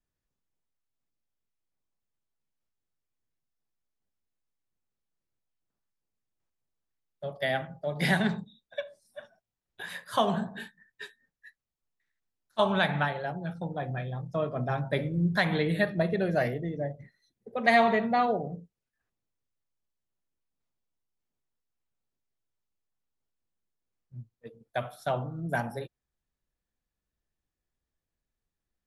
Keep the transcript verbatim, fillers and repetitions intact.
Tốn kém, tốn kém. Không, không lành mạnh lắm, không lành mạnh lắm. Tôi còn đang tính thanh lý hết mấy cái đôi giày đi đây, có đeo đến đâu. Mình tập sống giản dị.